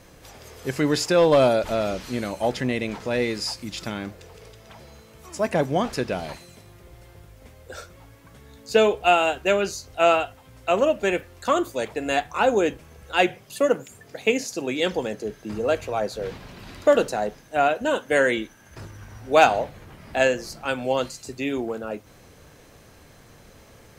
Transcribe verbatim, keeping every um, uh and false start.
If we were still, uh, uh, you know, alternating plays each time. It's like I want to die. So, uh, there was uh, a little bit of conflict in that I would... I sort of hastily implemented the electrolyzer prototype, uh, not very well, as I'm wont to do when I